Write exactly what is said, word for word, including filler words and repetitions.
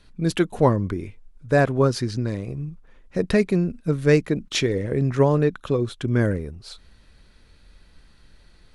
Mister Quarmby, that was his name, had taken a vacant chair and drawn it close to Marian's.